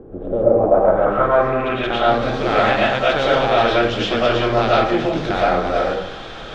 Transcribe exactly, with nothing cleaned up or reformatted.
Szanowni ludzie, szanowni słuchania, tak trzeba uważać, że się chodzi o mandaty funkcjonalne.